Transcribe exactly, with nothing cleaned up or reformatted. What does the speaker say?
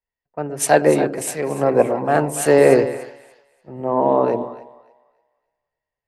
Cuando sale, yo qué sé, uno de romance, uno de